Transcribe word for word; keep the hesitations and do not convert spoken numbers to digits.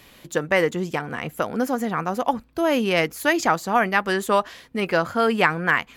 准备的就是羊奶粉。我那时候才想到说，哦，对耶，所以小时候人家不是说那个喝羊奶